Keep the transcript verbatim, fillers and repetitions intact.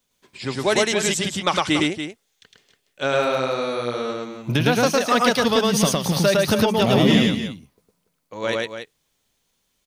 Je, je vois, vois les deux équipes marquées. Euh... Déjà, Déjà, ça, c'est un virgule quatre-vingt-dix. Je trouve ça extrêmement bien. Oui. Ouais, ouais.